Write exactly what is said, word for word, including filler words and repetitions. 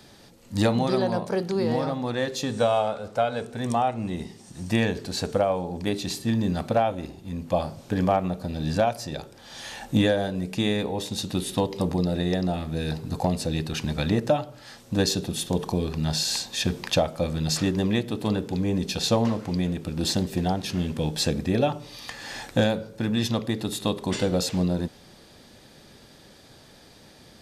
Ja, moramo, moramo reči, da tale primarni del, to se pravi obe čistilni napravi in pa primarna kanalizacija, je nekje osemdeset odstotno bo narejena v, do konca letošnjega leta, dvajset odstotkov nas še čaka v naslednjem letu. To ne pomeni časovno, pomeni predvsem finančno in pa obseg dela. E, približno pet odstotkov tega smo naredili.